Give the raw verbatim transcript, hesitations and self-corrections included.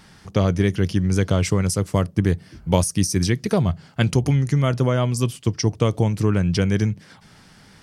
Daha direkt rakibimize karşı oynasak farklı bir baskı hissedecektik ama hani topu mümkün mertebe ayağımızda tutup çok daha kontrol, hani Caner'in